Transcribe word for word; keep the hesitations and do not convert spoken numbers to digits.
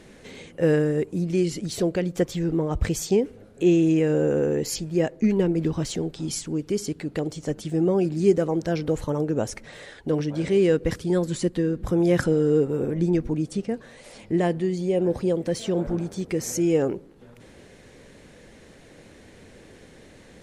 Euh, ils, les, ils sont qualitativement appréciés. Et euh, s'il y a une amélioration qui est souhaitée, c'est que quantitativement, il y ait davantage d'offres en langue basque. Donc je dirais euh, pertinence de cette première euh, ligne politique. La deuxième orientation politique, c'est... Euh,